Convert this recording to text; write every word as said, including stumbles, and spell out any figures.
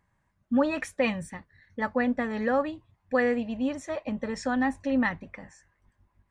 Muy extensa, la cuenca del Obi puede dividirse en tres zonas climáticas.